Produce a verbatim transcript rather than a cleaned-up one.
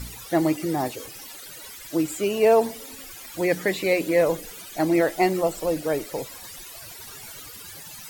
then we can measure. We see you, we appreciate you, and we are endlessly grateful.